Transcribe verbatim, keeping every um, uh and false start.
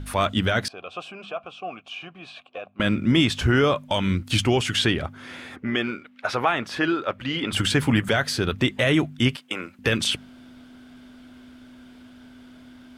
fra iværksætter, så synes jeg personligt typisk, at man mest hører om de store succeser. Men altså vejen til at blive en succesfuld iværksætter, det er jo ikke en dans